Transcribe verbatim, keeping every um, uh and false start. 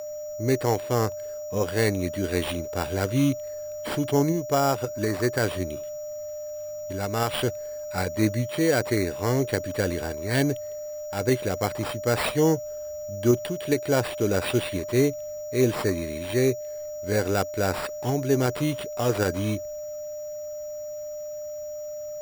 met enfin au règne du régime Pahlavi, soutenu par les États-Unis. La marche a débuté à Téhéran, capitale iranienne, avec la participation de toutes les classes de la société et elle s'est dirigée vers la place emblématique Azadi